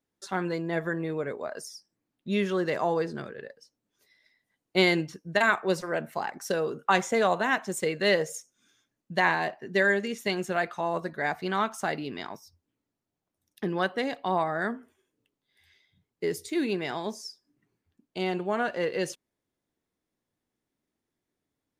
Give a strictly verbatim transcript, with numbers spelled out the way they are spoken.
time they never knew what it was. Usually they always know what it is. And that was a red flag. So I say all that to say this, that there are these things that I call the graphene oxide emails. And what they are is two emails. And one of it is